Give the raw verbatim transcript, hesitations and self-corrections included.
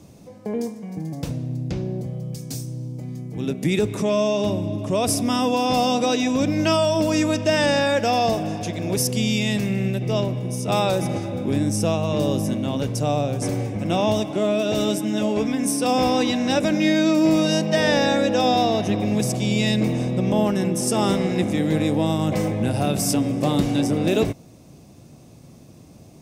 Well, it beat a crawl across my wall. God, you wouldn't know you were there at all. Drinking whiskey in the golden stars, wind saws and all the tars, and all the girls and the women saw. You never knew that there at all. Drinking whiskey in the morning sun. If you really want to have some fun, there's a little